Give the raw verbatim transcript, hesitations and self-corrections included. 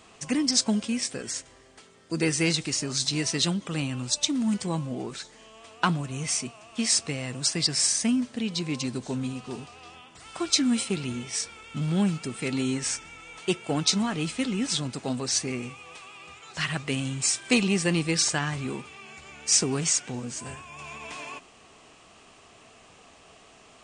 grandes conquistas. O desejo que seus dias sejam plenos de muito amor. Amor esse que espero seja sempre dividido comigo. Continue feliz, muito feliz, e continuarei feliz junto com você. Parabéns, feliz aniversário, sua esposa.